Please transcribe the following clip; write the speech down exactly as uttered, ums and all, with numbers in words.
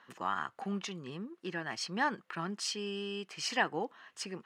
와, 공주님 일어나시면 브런치 드시라고 지금